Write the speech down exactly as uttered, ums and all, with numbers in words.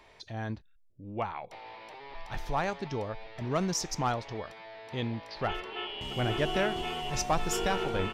And wow. I fly out the door and run the six miles to work, in traffic. When I get there, I spot the scaffolding